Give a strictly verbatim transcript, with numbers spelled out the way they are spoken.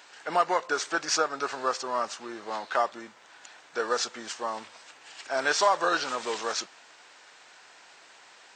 In my book, there's fifty-seven different restaurants we've um, copied their recipes from, and it's our version of those recipes.